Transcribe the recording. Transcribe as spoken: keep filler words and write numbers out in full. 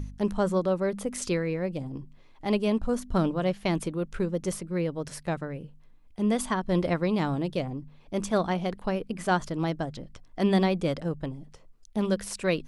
and puzzled over its exterior again, and again postponed what I fancied would prove a disagreeable discovery. And this happened every now and again, until I had quite exhausted my budget, and then I did open it, and looked straight